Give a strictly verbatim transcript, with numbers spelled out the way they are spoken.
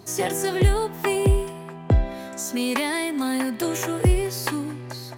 Сердце в любви, смиряй мою душу, Иисус.